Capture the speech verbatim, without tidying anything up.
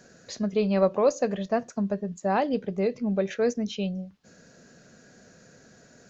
рассмотрение вопроса о гражданском потенциале и придает ему большое значение.